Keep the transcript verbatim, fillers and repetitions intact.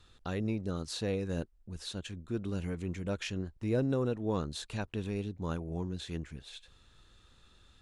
I need not say that, with such a good letter of introduction, the unknown at once captivated my warmest interest.